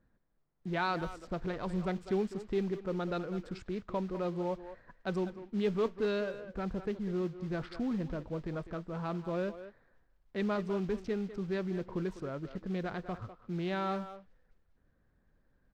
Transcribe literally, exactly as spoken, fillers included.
Ja, dass es da vielleicht auch so ein Sanktionssystem gibt, wenn man dann irgendwie zu spät kommt oder so. Also mir wirkte dann tatsächlich so dieser Schulhintergrund, den das Ganze haben soll, immer so ein bisschen zu sehr wie eine Kulisse. Also ich hätte mir da einfach mehr